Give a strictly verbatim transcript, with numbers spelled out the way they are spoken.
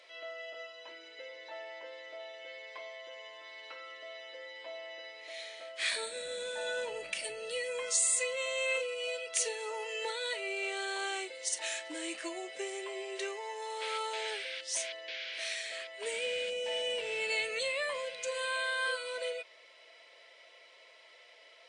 How can you see into my eyes like open doors, leading you down?